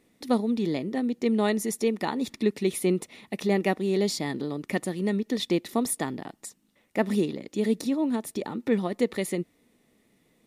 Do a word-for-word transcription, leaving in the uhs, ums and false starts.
Warum die Länder mit dem neuen System gar nicht glücklich sind, erklären Gabriele Scherndl und Katharina Mittelstedt vom Standard. Gabriele, die Regierung hat die Ampel heute präsentiert.